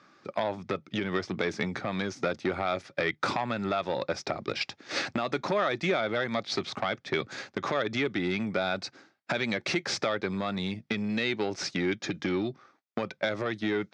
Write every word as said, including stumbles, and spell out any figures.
of the universal basic income is that you have a common level established. Now, the core idea I very much subscribe to, the core idea being that having a kickstart in money enables you to do whatever you